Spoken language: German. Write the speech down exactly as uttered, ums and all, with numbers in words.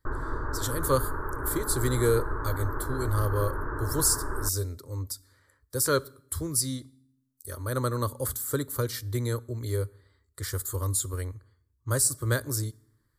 sich einfach viel zu wenige Agenturinhaber bewusst sind und deshalb tun sie ja meiner Meinung nach oft völlig falsche Dinge, um ihr Geschäft voranzubringen. Meistens bemerken sie